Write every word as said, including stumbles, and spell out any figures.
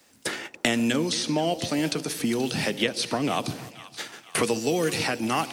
And no small plant of the field had yet sprung up, for the Lord had not